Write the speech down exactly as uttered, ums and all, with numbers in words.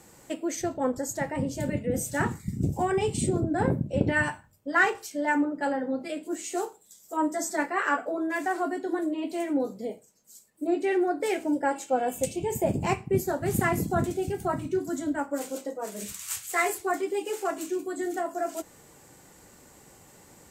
একুশশো পঞ্চাশ টাকা হিসাবে ড্রেসটা অনেক সুন্দর। এটা লাইট লেমন কালার মধ্যে একুশশো পঞ্চাশ টাকা। আর ওড়নাটা হবে তোমার নেটের মধ্যে, নেটের মধ্যে এরকম কাজ করা আছে, ঠিক আছে। এক পিস হবে, সাইজ ফর্টি থেকে ফর্টি টু পর্যন্ত আপনারা করতে পারবেন, সাইজ ফর্টি থেকে ফর্টি টু পর্যন্ত আপনারা